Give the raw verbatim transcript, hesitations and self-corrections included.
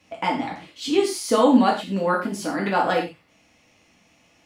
end there. She is so much more concerned about, like,